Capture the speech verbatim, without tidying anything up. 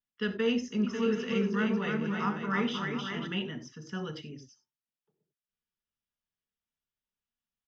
The base includes a runway with operational and maintenance facilities.